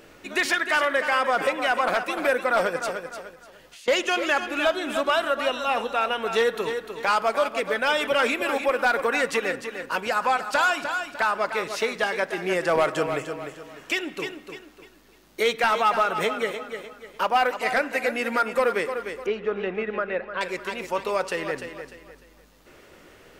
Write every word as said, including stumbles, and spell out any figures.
দেশের কারণে কাবা ভেঙে আবার হাতিম বের করা হয়েছে। সেই জন্য আব্দুল্লাহ বিন জুবাইর রাদিয়াল্লাহু তাআলা যেহেতু কাবাঘরকে বিনা ইব্রাহিমের উপর দাঁড় করিয়েছিলেন, আমি আবার চাই কাবাকে সেই জায়গাতে নিয়ে যাওয়ার জন্য। কিন্তু এই কাবা আবার ভেঙে আবার এখান থেকে নির্মাণ করবে, এই জন্য নির্মাণের আগে তিনি ফতোয়া চাইলেন।